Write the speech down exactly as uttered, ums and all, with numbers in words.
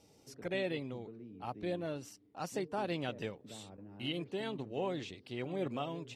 crerem-no, apenas aceitarem a Deus. E entendo hoje que um irmão